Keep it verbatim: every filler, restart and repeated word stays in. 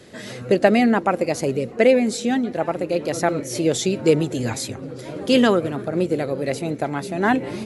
Pero también una parte que hay de prevención y otra parte que hay que hacer sí o sí de mitigación. ¿Qué es lo que nos permite la cooperación internacional?